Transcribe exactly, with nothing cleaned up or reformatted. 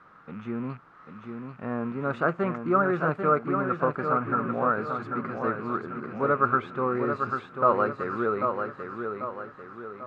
and Junie. And, you know, I think and, the only reason I feel like we need to focus on her more is just because they, whatever her story is, felt like they really, felt like they really, felt like they really.